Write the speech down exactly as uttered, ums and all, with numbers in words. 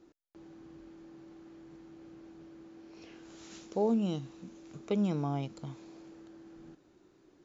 пони понимайка